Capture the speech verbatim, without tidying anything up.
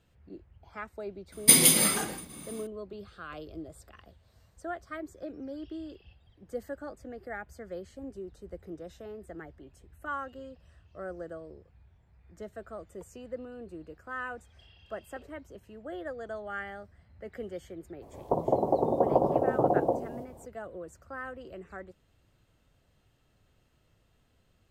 halfway between the moon will be high in the sky. So at times it may be difficult to make your observation due to the conditions. It might be too foggy or a little difficult to see the moon due to clouds, but sometimes if you wait a little while, the conditions may change. When I came out about ten minutes ago, it was cloudy and hard to